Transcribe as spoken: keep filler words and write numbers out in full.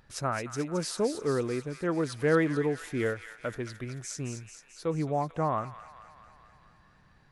Besides, it was so early that there was very little fear of his being seen, so he walked on.